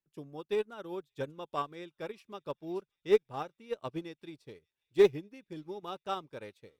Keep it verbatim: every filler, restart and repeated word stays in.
ચુમ્મોતેરના રોજ જન્મ પામેલ કરિશ્મા કપૂર એક ભારતીય અભિનેત્રી છે જે હિન્દી ફિલ્મોમાં કામ કરે છે.